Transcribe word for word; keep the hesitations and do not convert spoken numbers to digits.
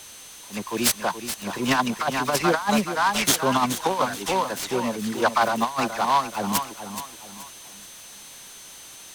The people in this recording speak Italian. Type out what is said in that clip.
come corista nei primi anni. Infatti i Vasirani ci sono ancora le citazioni all'Emilia paranoica, al